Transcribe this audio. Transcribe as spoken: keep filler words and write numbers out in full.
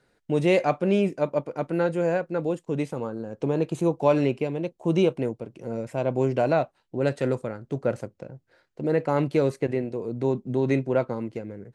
मुझे अपनी up, up, अपना जो है अपना बोझ खुद ही संभालना है। तो मैंने किसी को कॉल नहीं किया, मैंने खुद ही अपने ऊपर अ, सारा बोझ डाला। बोला चलो फरहान तू कर सकता है। तो मैंने काम किया उसके दिन, दो दो दो दिन पूरा काम किया मैंने।